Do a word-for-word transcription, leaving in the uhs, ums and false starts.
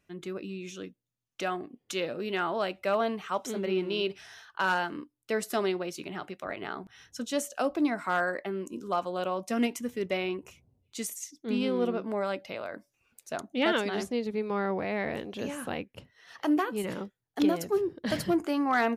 and do what you usually don't do, you know, like go and help somebody mm-hmm. in need. Um, there's so many ways you can help people right now. So just open your heart and love a little, donate to the food bank, just be mm-hmm. a little bit more like Taylor. So yeah, we my, just need to be more aware and just yeah. like, and that's, you know, and give. that's one, that's one thing where I'm